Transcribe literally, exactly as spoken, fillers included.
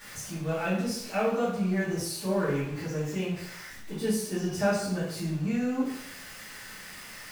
But I just, I would love to hear this story because I think it just is a testament to you